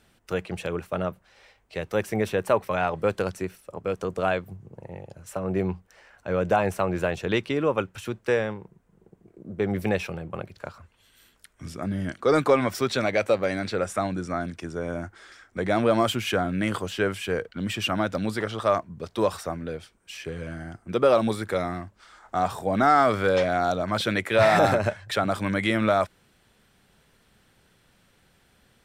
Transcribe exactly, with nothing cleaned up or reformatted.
הטרקים שהיו לפניו. כי הטרק סינגל שיצא הוא כבר היה הרבה יותר רציף, הרבה יותר דרייב, הסאונדים היו עדיין סאונד דיזיין שלי כאילו, אבל פשוט במבנה שונה, בוא נגיד ככה. אז אני, קודם כל מבסוט שנגעת בעניין של הסאונד דיזיין, כי זה לגמרי משהו שאני חושב שלמי ששמע את המוזיקה שלך, בטוח שם לב, שנדבר על המוזיקה האחרונה, ועל מה שנקרא, כשאנחנו מגיעים ל...